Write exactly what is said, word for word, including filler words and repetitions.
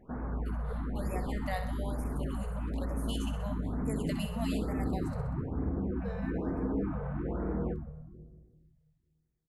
o sea, maltrato psicológico, maltrato físico, y ahorita mismo ella está en la cárcel.